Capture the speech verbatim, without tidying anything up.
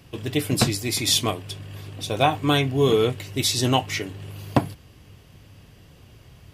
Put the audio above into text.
But the difference is this is smoked. So that may work. This is an option.